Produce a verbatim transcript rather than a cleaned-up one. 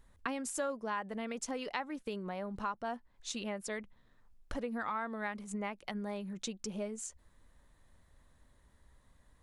"I am so glad that I may tell you everything, my own papa," she answered, putting her arm around his neck and laying her cheek to his.